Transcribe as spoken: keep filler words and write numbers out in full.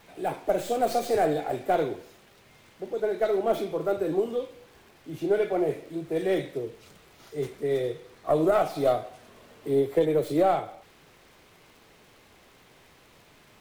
Las personas hacen al, al cargo. Vos podés tener el cargo más importante del mundo y si no le pones intelecto, este, audacia, eh, generosidad,